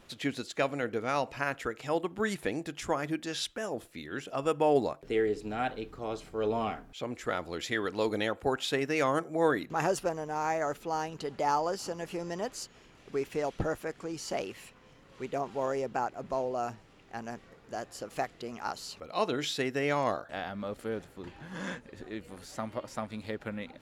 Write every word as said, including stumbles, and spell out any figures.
Massachusetts Governor Deval Patrick held a briefing to try to dispel fears of Ebola. There is not a cause for alarm. Some travelers here at Logan Airport say they aren't worried. My husband and I are flying to Dallas in a few minutes. We feel perfectly safe. We don't worry about Ebola and uh, that's affecting us. But others say they are. I'm afraid if some, something happening